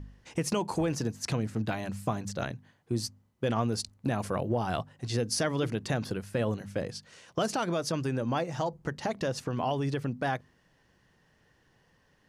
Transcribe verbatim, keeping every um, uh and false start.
It's no coincidence it's coming from Dianne Feinstein, who's been on this now for a while, and she's had several different attempts that have failed in her face. Let's talk about something that might help protect us from all these different back